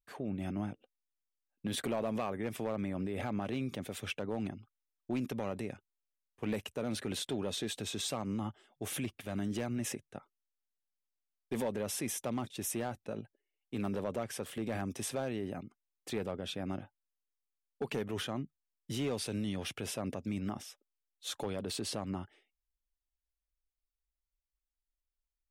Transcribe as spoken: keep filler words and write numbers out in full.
kon i N H L. Nu skulle Adam Wallgren få vara med om det i hemmarinken för första gången. Och inte bara det. På läktaren skulle stora syster Susanna och flickvännen Jenny sitta. Det var deras sista match i Seattle innan det var dags att flyga hem till Sverige igen, tre dagar senare. Okej brorsan, ge oss en nyårspresent att minnas, skojade Susanna